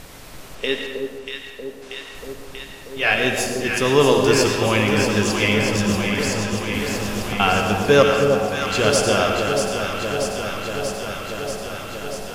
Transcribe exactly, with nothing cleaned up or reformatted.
It, it, it, it, it, it, yeah, it's it's a little disappointing that this game is in the way. Uh, the bill just uh, just. Uh,